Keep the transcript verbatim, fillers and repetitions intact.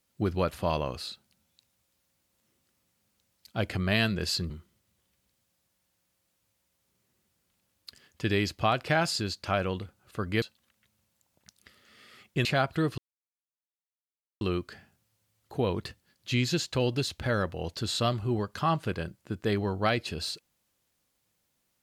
with what follows. I command this in today's podcast is titled Forgive. In the chapter of Luke, quote, Jesus told this parable to some who were confident that they were righteous